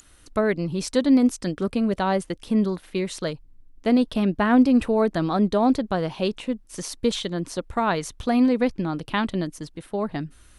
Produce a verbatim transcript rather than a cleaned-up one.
burden, he stood an instant looking with eyes that kindled fiercely. Then he came bounding toward them, undaunted by the hatred, suspicion and surprise plainly written on the countenances before him.